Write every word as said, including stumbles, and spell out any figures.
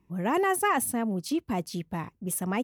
rana za a samu jifa-jifa bisa maki